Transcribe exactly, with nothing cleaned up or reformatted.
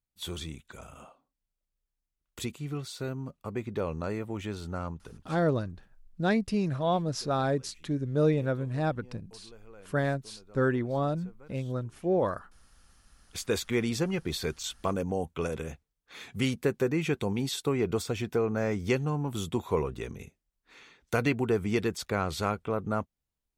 Co říká? Přikývil jsem, abych dal najevo, že znám ten. Ireland, nineteen homicides to the million of inhabitants. France, thirty-one, England, four. Jste skvělý zeměpisec, pane Monclere. Víte tedy, že to místo je dosažitelné jenom vzducholoděmi. Tady bude vědecká základna